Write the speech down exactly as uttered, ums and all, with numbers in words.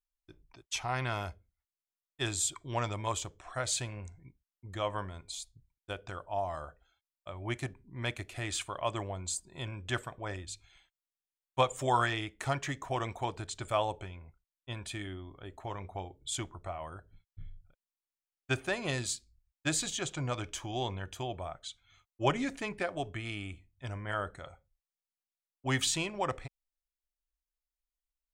that China is one of the most oppressing governments that there are. Uh, we could make a case for other ones in different ways. But for a country, quote unquote, that's developing into a quote unquote superpower, the thing is, this is just another tool in their toolbox. What do you think that will be in America? We've seen what a